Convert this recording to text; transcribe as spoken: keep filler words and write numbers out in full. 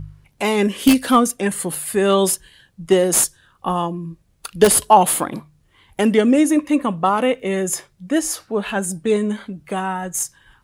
and he comes and fulfills this, um, this offering. And the amazing thing about it is this has been God's